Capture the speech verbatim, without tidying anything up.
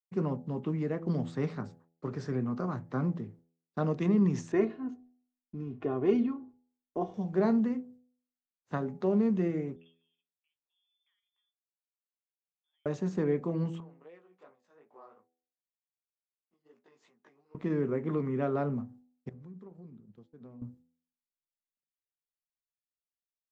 que no, no tuviera como cejas, porque se le nota bastante. O sea, no tiene ni cejas, ni cabello, ojos grandes, saltones de... A veces se ve con un sombrero y camisa de cuadro. Y él te siente uno que de verdad que lo mira al alma. Es muy profundo, entonces no...